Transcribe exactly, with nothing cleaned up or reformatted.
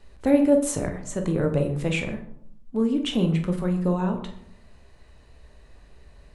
"Very good, sir," said the urbane fisher. "Will you change before you go out?"